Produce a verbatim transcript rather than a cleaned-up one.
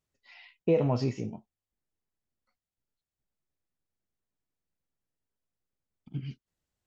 Hermosísimo.